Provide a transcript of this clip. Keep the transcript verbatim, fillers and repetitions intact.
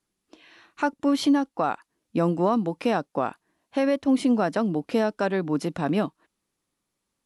학부 신학과, 연구원 목회학과, 해외통신과정 목회학과를 모집하며